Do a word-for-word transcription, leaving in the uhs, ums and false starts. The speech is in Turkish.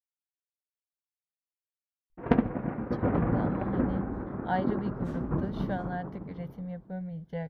Çok da ama hani ayrı bir gruptu. Şu an artık üretim yapamayacak